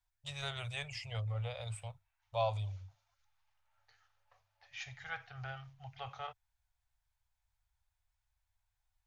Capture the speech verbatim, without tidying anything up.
gidilebilir diye düşünüyorum. Öyle en son bağlayayım dedim. Teşekkür ettim, ben mutlaka